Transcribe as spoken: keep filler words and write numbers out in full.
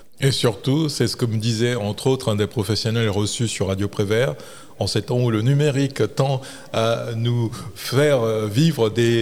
Et surtout, c'est ce que me disait entre autres un des professionnels reçus sur Radio Prévert, en ces temps où le numérique tend à nous faire vivre des